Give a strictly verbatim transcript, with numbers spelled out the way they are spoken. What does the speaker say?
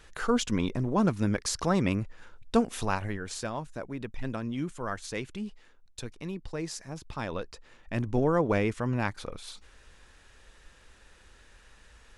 cursed me, and one of them, exclaiming, "Don't flatter yourself that we depend on you for our safety," took any place as pilot, and bore away from Naxos.